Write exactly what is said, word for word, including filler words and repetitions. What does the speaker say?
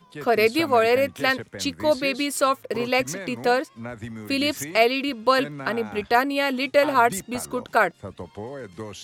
खरेदी वळेरेंतल्यान Chicco baby soft relax teethers, Philips LED bulb आनी ब्रिटानिया लिटल हार्ट्स बिस्कुट काड.